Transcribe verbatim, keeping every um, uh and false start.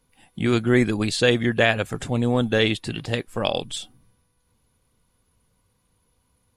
You agree that we save your data for twenty-one days to detect frauds.